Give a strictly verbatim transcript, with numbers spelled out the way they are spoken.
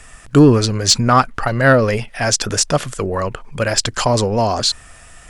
Dualism is not primarily as to the stuff of the world, but as to causal laws.